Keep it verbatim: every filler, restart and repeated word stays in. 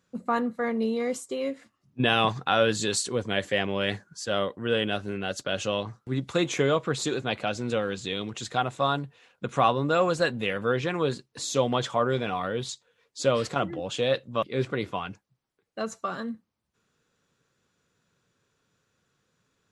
Fun for New Year's, Steve? No, I was just with my family, so really nothing that special. We played Trivial Pursuit with my cousins over Zoom, which is kind of fun. The problem, though, was that their version was so much harder than ours, so it was kind of bullshit, but it was pretty fun. That's fun.